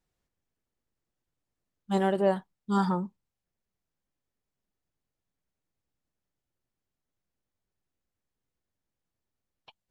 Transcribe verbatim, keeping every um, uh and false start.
Menor de edad. Ajá.